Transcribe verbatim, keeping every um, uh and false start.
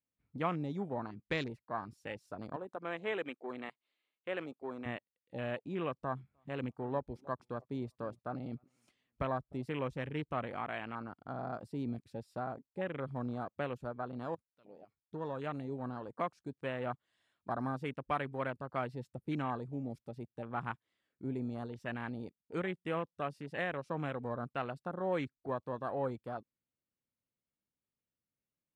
Janne Juvonen Peliskansseissa, niin oli tämmöinen helmikuinen, helmikuinen ää, ilta, helmikuun lopussa kaksituhattaviisitoista, niin pelattiin silloisen Ritari-areenan ää, Siimeksessä Kerhon ja Pelsojen välinen ottelu. Ja tuolloin Janne Juvonen oli kaksikymmentä vuotta ja varmaan siitä parin vuoden takaisesta finaalihumusta sitten vähän ylimielisenä, niin yritti ottaa siis Eero Somervuoron tällaista roikkua tuolta oikealta